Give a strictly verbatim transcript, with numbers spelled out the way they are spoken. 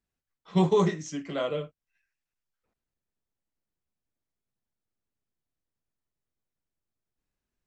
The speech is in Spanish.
Uy, sí, claro.